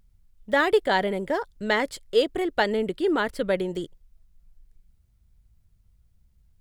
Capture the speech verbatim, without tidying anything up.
దాడి కారణంగా match April పన్నెండుకి మార్చబడింది.